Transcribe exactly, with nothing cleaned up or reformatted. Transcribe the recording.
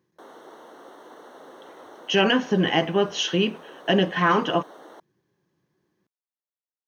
Jonathan Edwards schrieb "An Account of